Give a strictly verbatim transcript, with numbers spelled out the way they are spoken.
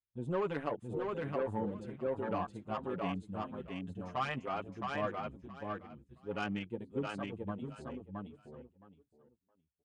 There's no other help. There's no other help home and take her dogs, not my dames, not my dames, to try and drive a good bargain, that I may get a good sum of money for it.